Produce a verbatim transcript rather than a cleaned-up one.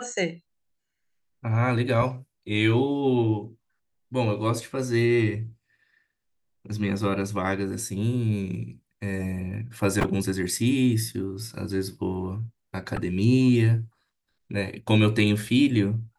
Você. Ah, legal. Eu, bom, eu gosto de fazer as minhas horas vagas assim, é, fazer alguns exercícios, às vezes vou à academia, né? Como eu tenho filho.